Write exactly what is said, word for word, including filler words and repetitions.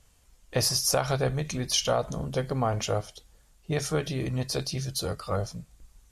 Es ist Sache der Mitgliedstaaten und der Gemeinschaft, hierfür die Initiative zu ergreifen.